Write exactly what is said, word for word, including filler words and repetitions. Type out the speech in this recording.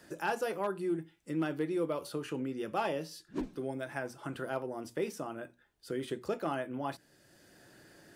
As I argued in my video about social media bias, the one that has Hunter Avallon's face on it, so you should click on it and watch.